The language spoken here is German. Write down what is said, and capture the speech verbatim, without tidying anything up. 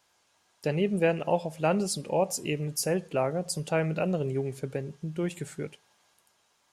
Daneben werden auch auf Landes- und Ortsebene Zeltlager, zum Teil mit anderen Jugendverbänden, durchgeführt.